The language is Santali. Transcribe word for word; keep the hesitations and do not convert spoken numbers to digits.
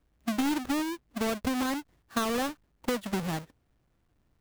বীরভূম, বর্ধমান, হাওড়া, কোচবিহার।